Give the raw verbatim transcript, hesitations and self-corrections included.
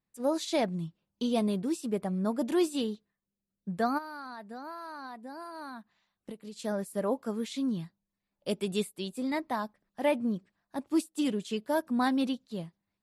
волшебный, и я найду себе там много друзей». «Да, да, да!» — прокричала сорока в вышине. «Это действительно так, родник, отпусти ручейка к маме-реке.